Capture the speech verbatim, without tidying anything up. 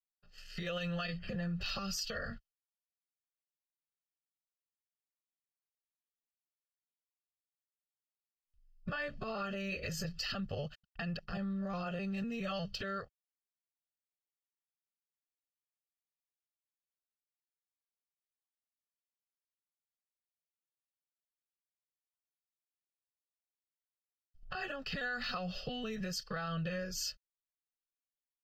feeling like an imposter. My body is a temple, and I'm rotting in the altar. I don't care how holy this ground is.